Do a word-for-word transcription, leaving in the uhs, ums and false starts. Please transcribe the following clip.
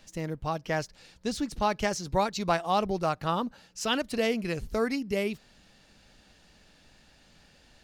Standard Podcast. This week's podcast is brought to you by audible dot com. Sign up today and get a thirty-day